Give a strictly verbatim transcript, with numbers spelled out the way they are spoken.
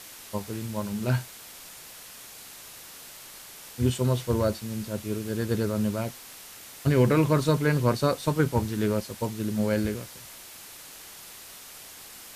भोकलिन बनाउँला। Thank you so much for watching इन साथीहरू, धेरै धेरै धन्यवाद। अनि होटल खर्च प्लेन खर्च सबै पब्जीले गर्छ, पब्जीले मोबाइलले गर्छ।